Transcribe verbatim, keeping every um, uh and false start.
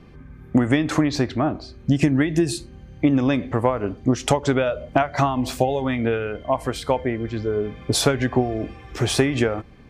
within twenty-six months. You can read this in the link provided, which talks about outcomes following the arthroscopy, which is the, the surgical procedure.